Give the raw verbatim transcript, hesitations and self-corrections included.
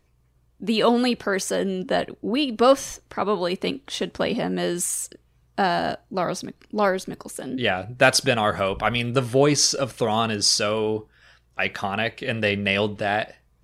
the only person that we both probably think should play him is uh, Lars Lars Mikkelsen. Yeah, that's been our hope. I mean, the voice of Thrawn is so iconic, and they nailed that